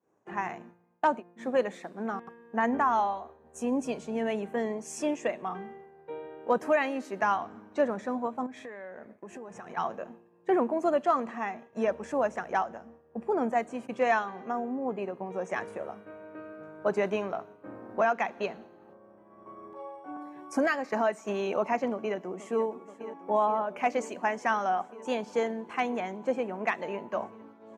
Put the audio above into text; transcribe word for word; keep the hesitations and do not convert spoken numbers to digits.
态到底是为了什么呢？难道仅仅是因为一份薪水吗？我突然意识到，这种生活方式不是我想要的，这种工作的状态也不是我想要的。我不能再继续这样漫无目的的工作下去了。我决定了，我要改变。从那个时候起，我开始努力的读书，我开始喜欢上了健身、攀岩这些勇敢的运动。